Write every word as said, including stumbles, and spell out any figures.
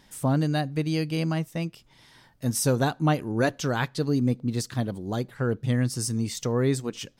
fun in that video game, I think. And so that might retroactively make me just kind of like her appearances in these stories, which